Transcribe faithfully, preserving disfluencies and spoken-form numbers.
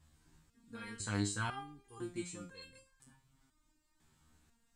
Dahil sa isang orientation training.